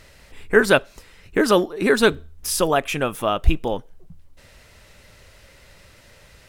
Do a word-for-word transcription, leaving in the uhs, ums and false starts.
Here's a here's a here's a selection of uh, people